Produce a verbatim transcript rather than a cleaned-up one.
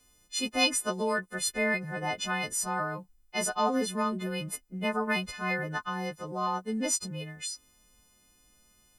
She thanks the Lord for sparing her that giant sorrow, as all his wrongdoings never ranked higher in the eye of the law than misdemeanors.